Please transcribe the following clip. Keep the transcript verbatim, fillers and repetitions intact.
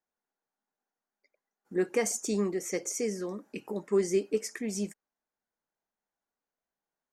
Le casting de cette saison est composé exclusivement